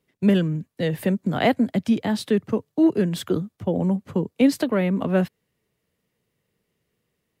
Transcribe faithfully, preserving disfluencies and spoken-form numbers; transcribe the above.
mellem femten og atten, at de er stødt på uønsket porno på Instagram, og hvad